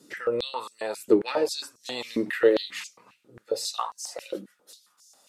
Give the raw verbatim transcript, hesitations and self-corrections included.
Pronounced as the wisest being in creation, the sun said.